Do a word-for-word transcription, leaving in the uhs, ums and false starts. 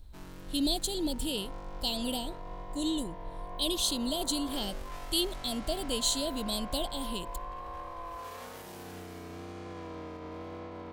हिमाचलमध्ये कांगडा, कुल्लू आणि शिमला जिल्ह्यात तीन आंतरदेशीय विमानतळ आहेत.